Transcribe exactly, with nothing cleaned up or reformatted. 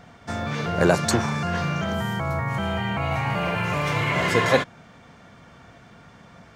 Elle a tout. C'est très